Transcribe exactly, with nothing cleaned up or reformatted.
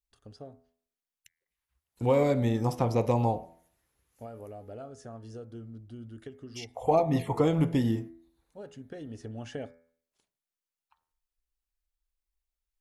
Un truc comme ça. Ouais, ouais, mais non, c'est un visa d'un an. Ouais, voilà. Bah là, c'est un visa de, de, de quelques Je jours. crois, mais il faut quand même le payer. Ouais, tu le payes, mais c'est moins cher.